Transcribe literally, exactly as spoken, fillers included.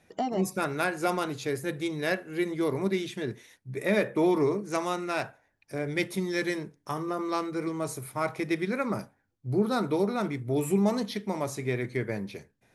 Evet. İnsanlar zaman içerisinde dinlerin yorumu değişmedi. Evet, doğru. Zamanla e, metinlerin anlamlandırılması fark edebilir ama buradan doğrudan bir bozulmanın çıkmaması gerekiyor bence.